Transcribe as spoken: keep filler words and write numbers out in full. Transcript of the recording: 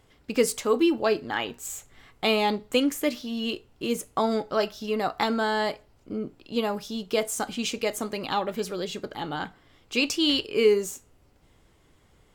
because Toby white knights and thinks that he is own like you know Emma, you know he gets he should get something out of his relationship with Emma. J T is